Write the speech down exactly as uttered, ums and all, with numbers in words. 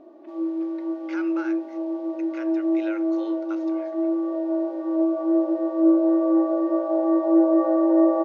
Come back, the caterpillar called after her.